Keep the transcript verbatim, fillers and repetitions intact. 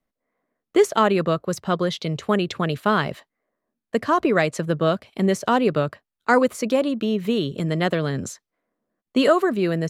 This audiobook was published in twenty twenty-five. The copyrights of the book and this audiobook are with Szegedi B V in the Netherlands. The overview in this